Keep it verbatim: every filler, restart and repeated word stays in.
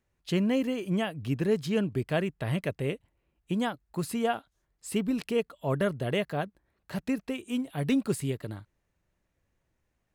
ᱪᱮᱱᱱᱟᱭ ᱨᱮ ᱤᱧᱟᱹᱜ ᱜᱤᱫᱽᱨᱟᱹ ᱡᱤᱭᱚᱱ ᱵᱮᱠᱟᱨᱤ ᱛᱟᱦᱮᱸ ᱠᱟᱛᱮ ᱤᱧᱟᱹᱜ ᱠᱩᱥᱤᱭᱟᱜ ᱥᱤᱵᱤᱞ ᱠᱮᱠ ᱚᱨᱰᱟᱨ ᱫᱟᱲᱮᱭᱟᱠᱟᱫ ᱠᱷᱟᱹᱛᱤᱨᱛᱮ ᱤᱧ ᱟᱹᱰᱤᱧ ᱠᱩᱥᱤ ᱟᱠᱟᱱᱟ ᱾